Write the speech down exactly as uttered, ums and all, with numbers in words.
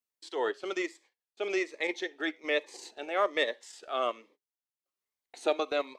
stories, some of these some of these ancient Greek myths, and they are myths. Um, some of them